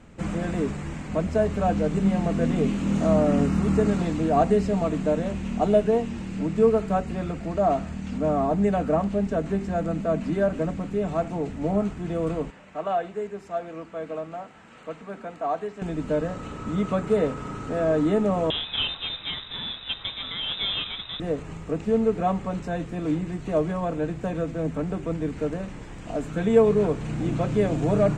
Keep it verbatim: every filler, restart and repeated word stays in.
ಹೇಳಿ ಪಂಚಾಯತ್ ರಾಜ್ ಅಧಿನಿಯಮದಲ್ಲಿ ಸೂಚನೆ ನೀಡಿ ಆದೇಶ ಮಾಡಿದ್ದಾರೆ. ಅಲ್ಲದೆ ಉದ್ಯೋಗ ಖಾತ್ರಿಯಲ್ಲೂ ಕೂಡ ಅಂದಿನ ಗ್ರಾಮ ಪಂಚಾಯತ್ ಅಧ್ಯಕ್ಷರಾದಂಥ ಜಿ ಆರ್ ಗಣಪತಿ ಹಾಗೂ ಮೋಹನ್ ಪಿ ಡಿ ಅವರು ತಲಾ ಐದೈದು ಸಾವಿರ ರೂಪಾಯಿಗಳನ್ನು ಕಟ್ಟಬೇಕಂತ ಆದೇಶ ನೀಡಿದ್ದಾರೆ. ಈ ಬಗ್ಗೆ ಏನು ಪ್ರತಿಯೊಂದು ಗ್ರಾಮ ಪಂಚಾಯಿತಿಯಲ್ಲೂ ಈ ರೀತಿ ಅವ್ಯವಹಾರ ನಡೀತಾ ಇರೋದನ್ನು ಕಂಡು ಬಂದಿರ್ತದೆ. ಸ್ಥಳೀಯವರು ಈ ಬಗ್ಗೆ ಹೋರಾಟ